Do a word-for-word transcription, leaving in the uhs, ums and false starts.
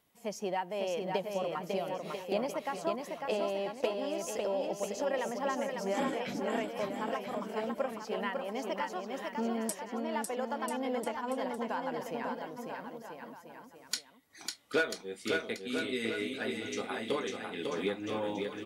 necesidad de, necesidad de, de formación. De formación. Y en este caso, en este caso eh, pedís o ponéis sobre la mesa la necesidad de reforzar la formación profesional. Y en este caso, en este caso se pone la pelota también en el tejado de la Junta de Andalucía. Claro, es decir, que aquí eh, hay muchos actores, el gobierno